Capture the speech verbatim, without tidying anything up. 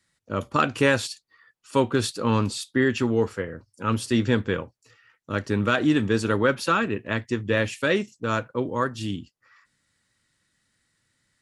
a podcast focused on spiritual warfare. I'm Steve Hemphill. I'd like to invite you to visit our website at active dash faith dot org.